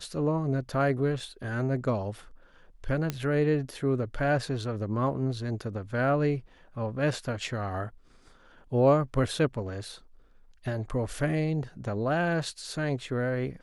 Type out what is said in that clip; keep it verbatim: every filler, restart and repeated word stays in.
along the Tigris and the Gulf, penetrated through the passes of the mountains into the valley of Estachar, or Persepolis, and profaned the last sanctuary